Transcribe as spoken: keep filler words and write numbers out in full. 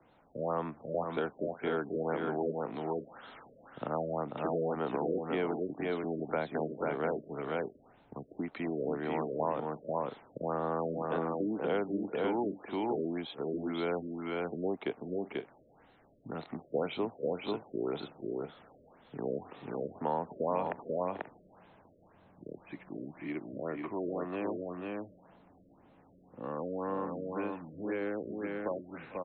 Um, um, there's this here going out in the wood, out in the wood. Uh, um, I want to know, yeah, we'll be able to back out to the right, to the right. Or T P, whatever you want to call it. Um, and these are these tools, tools to uh, make it, make it. Nothing special, special. Just for us, you know, you know, small cloth, cloth. sixteen feet of micro, one there, one there. Uh, one, one, where, where, where.